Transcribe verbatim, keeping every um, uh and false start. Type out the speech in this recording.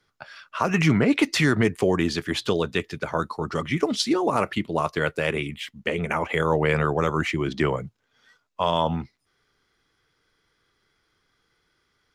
how did you make it to your mid forties if you're still addicted to hardcore drugs? You don't see a lot of people out there at that age banging out heroin or whatever she was doing. Um,